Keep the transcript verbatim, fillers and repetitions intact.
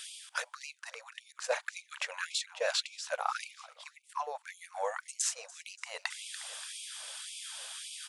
I believe that he would do exactly what you now suggest, said I. He would follow Barrymore and see what he did.